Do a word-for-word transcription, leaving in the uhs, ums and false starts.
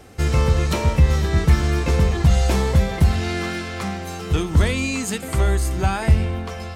The rays at first light